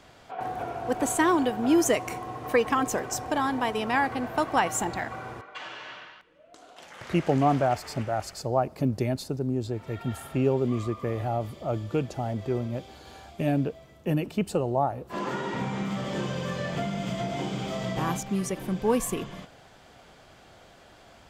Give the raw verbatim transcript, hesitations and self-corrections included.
with the sound of music, free concerts put on by the American Folklife Center. People, non-Basques and Basques alike, can dance to the music, they can feel the music, they have a good time doing it, and, and it keeps it alive. Basque music from Boise.